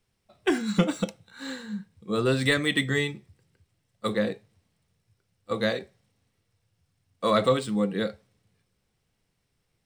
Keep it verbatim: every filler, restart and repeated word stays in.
Well, let's get me to green. Okay. Okay. Oh, I posted one, yeah.